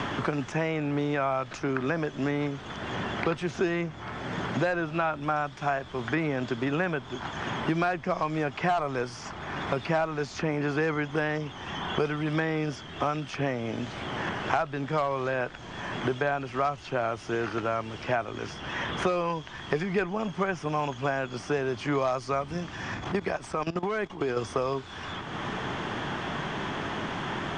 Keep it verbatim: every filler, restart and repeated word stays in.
to contain me or to limit me. But you see, that is not my type of being, to be limited. You might call me a catalyst. A catalyst changes everything, but it remains unchanged. I've been called that. The Baroness Rothschild says that I'm a catalyst. So if you get one person on the planet to say that you are something, you got something to work with. So